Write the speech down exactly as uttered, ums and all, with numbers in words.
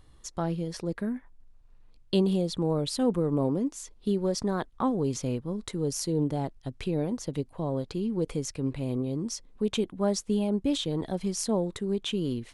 by his liquor. In his more sober moments, he was not always able to assume that appearance of equality with his companions which it was the ambition of his soul to achieve.